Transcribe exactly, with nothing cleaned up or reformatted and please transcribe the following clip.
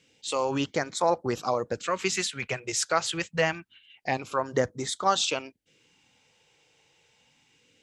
So we can talk with our petrophysicists, we can discuss with them, and from that discussion,